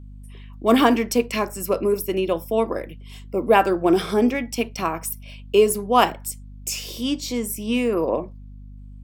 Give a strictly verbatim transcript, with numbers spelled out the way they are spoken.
one hundred TikToks is what moves the needle forward, but rather one hundred TikToks is what teaches you